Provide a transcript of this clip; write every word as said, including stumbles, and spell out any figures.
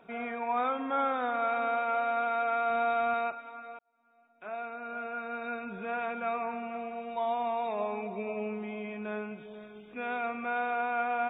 وما أنزل الله من السماء